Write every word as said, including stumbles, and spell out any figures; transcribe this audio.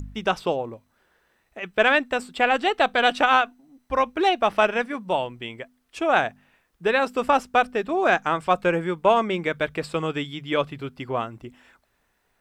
tutti da solo. È veramente... Ass- cioè la gente appena c'ha un problema fa il review bombing. Cioè, The Last of Us parte due hanno fatto il review bombing perché sono degli idioti tutti quanti.